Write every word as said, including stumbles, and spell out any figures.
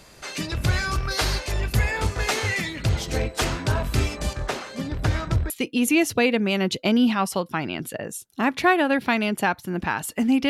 Can you feel me? Can you feel me? Straight to my feet. When you feel the... It's the easiest way to manage any household finances. I've tried other finance apps in the past, and they did